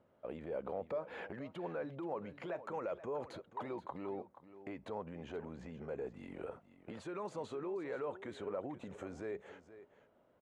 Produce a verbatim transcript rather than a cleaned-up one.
Arrivé à grands pas, lui tourna le dos en lui claquant la porte, Clo-Clo étant d'une jalousie maladive. Il se lance en solo et alors que sur la route il faisait